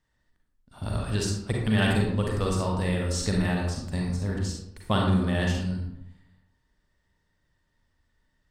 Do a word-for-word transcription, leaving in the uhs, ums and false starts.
Uh, I just, I, I mean, I could look at those all day, those schematics and things. They're just fun to imagine.